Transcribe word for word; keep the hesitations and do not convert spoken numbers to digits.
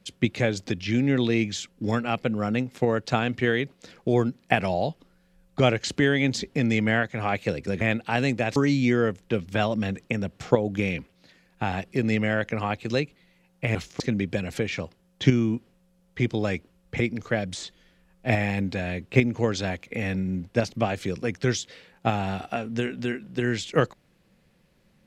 because the junior leagues weren't up and running for a time period or at all, got experience in the American Hockey League. Like, and I think that's every year of development in the pro game uh, in the American Hockey League. And it's going to be beneficial to people like Peyton Krebs and uh, Caden Korczak and Dustin Byfield. Like there's, uh, uh, there, there, there's, or